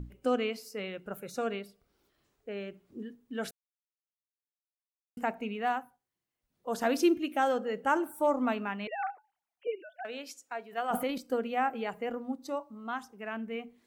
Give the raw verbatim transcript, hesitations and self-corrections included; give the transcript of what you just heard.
directores, eh, profesores, eh, los esta actividad, os habéis implicado de tal forma y manera que os habéis ayudado a hacer historia y a hacer mucho más grande